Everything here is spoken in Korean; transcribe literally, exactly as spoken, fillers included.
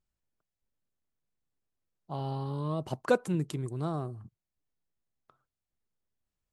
아, 밥 같은 느낌이구나.